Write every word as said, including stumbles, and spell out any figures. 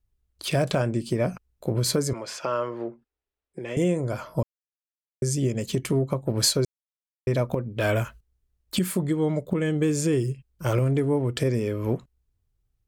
kyatandikira ku busozi musanvu naye nga oziye ne kituuka ku busozi erako ddala. Kifugibwa omukulembeze alondebwa obutereevu